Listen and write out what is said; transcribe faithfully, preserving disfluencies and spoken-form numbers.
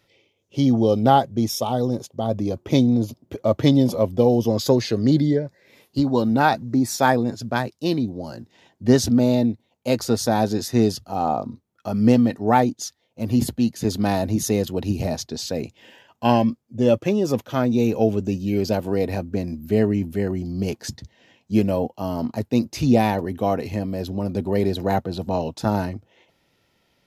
He will not be silenced by the opinions, opinions of those on social media. He will not be silenced by anyone. This man exercises his um, amendment rights, and he speaks his mind. He says what he has to say. Um, the opinions of Kanye over the years I've read have been very, very mixed. You know, um, I think T I regarded him as one of the greatest rappers of all time.